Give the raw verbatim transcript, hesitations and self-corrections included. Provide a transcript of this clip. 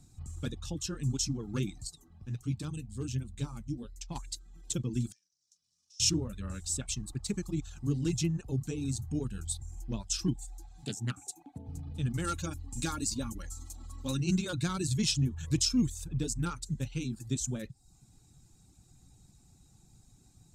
by the culture in which you were raised and the predominant version of God you were taught to believe in. Sure, there are exceptions, but typically religion obeys borders, while truth does not. In America, God is Yahweh, while in India, God is Vishnu. The truth does not behave this way.